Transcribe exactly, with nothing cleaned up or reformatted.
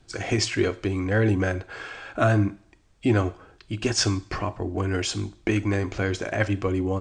It's a history of being nearly men. And, you know, you get some proper winners, some big name players that everybody wants.